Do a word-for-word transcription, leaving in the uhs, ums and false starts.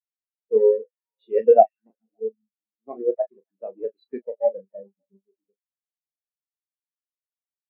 So she ended up not even touching the pizza. We had to scrape off all the entire pizza.